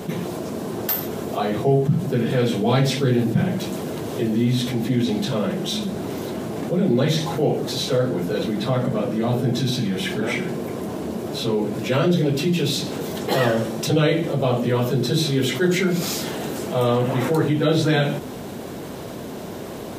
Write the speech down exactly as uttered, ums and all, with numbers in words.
I hope that it has widespread impact in these confusing times. What a nice quote to start with as we talk about the authenticity of Scripture. So John's going to teach us uh, tonight about the authenticity of Scripture. Uh, before he does that,